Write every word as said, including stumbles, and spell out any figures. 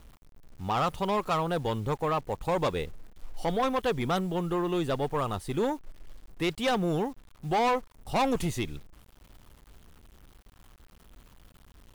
মাৰাথনৰ কাৰণে বন্ধ কৰা পথৰ বাবে সময়মতে বিমানবন্দৰলৈ যাব পৰা নাছিলো তেতিয়া মোৰ বৰ খং উঠিছিল।